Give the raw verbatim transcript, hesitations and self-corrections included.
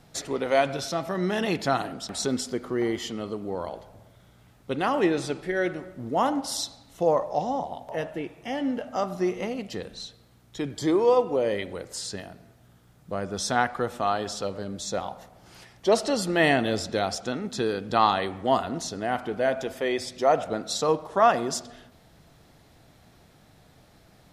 would have had to suffer many times since the creation of the world. But now he has appeared once for all at the end of the ages to do away with sin by the sacrifice of himself. Just as man is destined to die once and after that to face judgment, so Christ